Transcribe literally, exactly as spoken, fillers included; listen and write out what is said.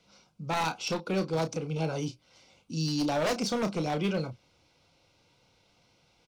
va, yo creo que va a terminar ahí. Y la verdad que son los que le abrieron la